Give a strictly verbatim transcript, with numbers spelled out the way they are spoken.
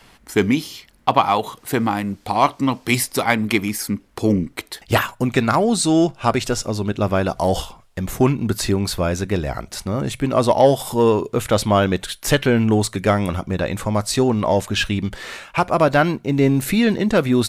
Für mich, aber auch für meinen Partner bis zu einem gewissen Punkt. Ja, und genau so habe ich das also mittlerweile auch empfunden bzw. gelernt. Ne? Ich bin also auch äh, öfters mal mit Zetteln losgegangen und habe mir da Informationen aufgeschrieben, habe aber dann in den vielen Interviews,